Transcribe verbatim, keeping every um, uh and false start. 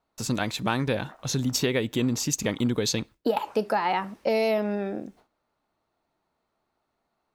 så sådan et arrangement der, og så lige tjekker igen en sidste gang, inden du går i seng? Ja, det gør jeg. Øhm...